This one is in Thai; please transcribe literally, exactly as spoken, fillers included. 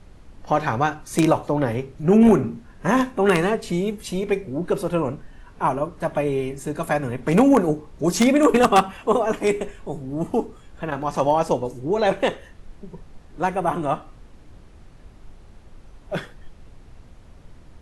พอถามว่าซีล็อกตรงไหนนู่นฮะตรงไหนนะชี้ชี้ไปหูเกือบสุดถนนอ้าวแล้วจะไปซื้อกาแฟหน่อยไปนู่นโอ้โหชี้ไปนู่นแล้วอ่ะโอ้อะไรโอ้โหขนาดมสวส่งแบบโอ้โหอะไรเนี่ยลาดกระบังเหรอ